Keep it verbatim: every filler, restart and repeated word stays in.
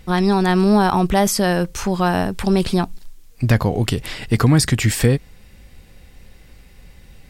On a mis en amont euh, en place euh, pour, euh, pour mes clients. D'accord, ok. Et comment est-ce que tu fais